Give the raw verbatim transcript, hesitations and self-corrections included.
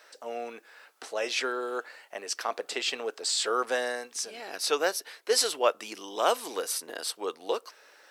own pleasure and his competition with the servants. And yeah, so that's this is what the lovelessness would look like.